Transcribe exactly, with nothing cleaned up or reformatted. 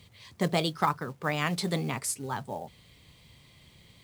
the Betty Crocker brand to the next level.